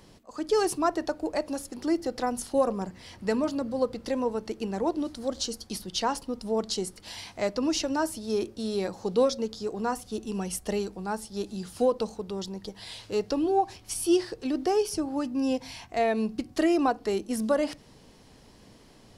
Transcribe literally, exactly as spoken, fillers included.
Хотілося мати таку етносвітлицю «Трансформер», де можна було підтримувати і народну творчість, і сучасну творчість, тому що в нас є і художники, у нас є і майстри, у нас є і фотохудожники. Тому всіх людей сьогодні підтримати і зберегти